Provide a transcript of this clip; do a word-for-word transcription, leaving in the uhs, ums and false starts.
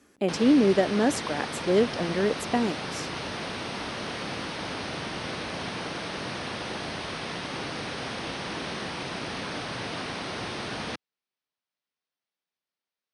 and he knew that muskrats lived under its banks.